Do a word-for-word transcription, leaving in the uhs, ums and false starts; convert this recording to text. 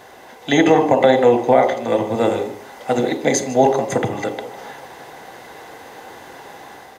lead role பண்ணுற இன்னொரு குவார்டர்னு வரும்போது அது அது it makes more comfortable that